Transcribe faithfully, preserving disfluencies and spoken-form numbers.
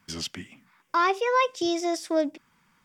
Jesus be? I feel like Jesus would